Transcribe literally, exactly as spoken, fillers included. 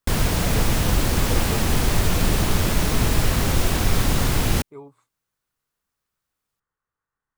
Eu